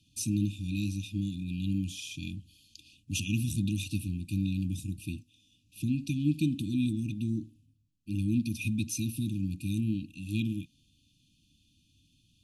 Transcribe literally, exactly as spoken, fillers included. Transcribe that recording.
بحس ان انا حواليا زحمه او ان انا مش مش عارف اخد راحتي في المكان اللي انا بخرج فيه. فانت ممكن تقولي برضو لو انت تحب تسافر مكان غير